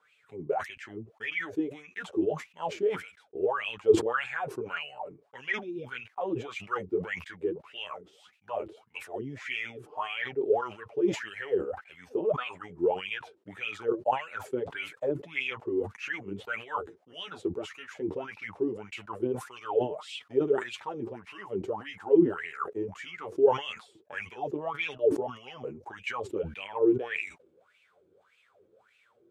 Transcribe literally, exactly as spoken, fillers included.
Looking back at you, maybe you're thinking, it's cool, I'll shave it. Or I'll just wear a hat from now on. Or maybe even, I'll just break the bank to get plugs. But before you shave, hide, or replace your hair, have you thought about regrowing it? Because there are effective F D A-approved treatments that work. One is a prescription clinically proven to prevent further loss. The other is clinically proven to regrow your hair in two to four months. And both are available from Lumen for just a dollar a day.